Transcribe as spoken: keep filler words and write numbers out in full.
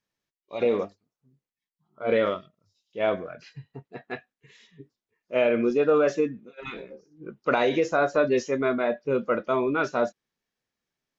अरे वाह। अरे वाह, क्या बात। यार मुझे तो वैसे अ, पढ़ाई के साथ साथ, जैसे मैं मैथ पढ़ता हूँ ना साथ,